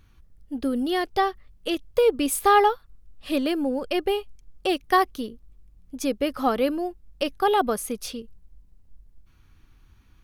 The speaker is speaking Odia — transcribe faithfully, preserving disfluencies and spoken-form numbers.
ଦୁନିଆଟା ଏତେ ବିଶାଳ, ହେଲେ ମୁଁ ଏବେ ଏକାକୀ, ଯେବେ ଘରେ ମୁଁ ଏକଲା ବସିଛି।